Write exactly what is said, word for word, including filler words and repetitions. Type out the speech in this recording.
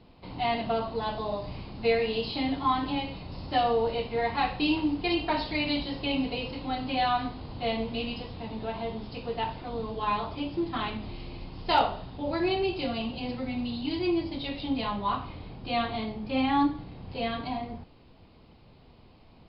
and above level variation on it. So if you're have, being, getting frustrated just getting the basic one down, then maybe just kind of go ahead and stick with that for a little while. Take some time. So what we're going to be doing is we're going to be using this Egyptian down walk, down and down, down and